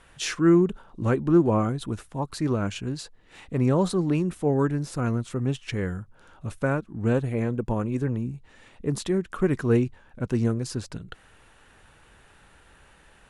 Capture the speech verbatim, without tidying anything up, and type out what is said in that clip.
shrewd, light blue eyes with foxy lashes, and he also leaned forward in silence from his chair, a fat red hand upon either knee, and stared critically at the young assistant.